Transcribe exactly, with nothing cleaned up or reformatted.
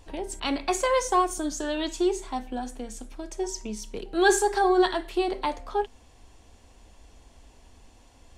And as a result, some celebrities have lost their supporters' respect. Musa Khawula appeared at court